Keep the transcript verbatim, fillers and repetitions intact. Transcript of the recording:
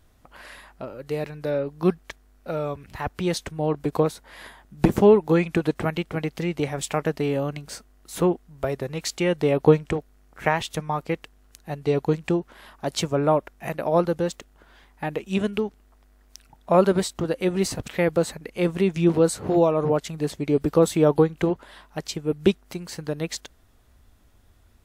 uh, they are in the good um, happiest mode, because before going to the twenty twenty-three they have started their earnings. So by the next year they are going to crash the market and they are going to achieve a lot. And all the best, and even though all the best to the every subscribers and every viewers who all are watching this video, because you are going to achieve a big things in the next